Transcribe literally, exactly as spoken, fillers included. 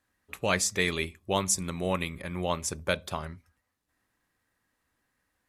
Twice daily, once in the morning and once at bedtime.